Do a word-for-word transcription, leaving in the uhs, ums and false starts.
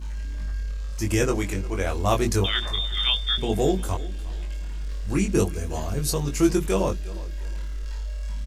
Together we can put our love into people of all kinds, rebuild their lives on the truth of God.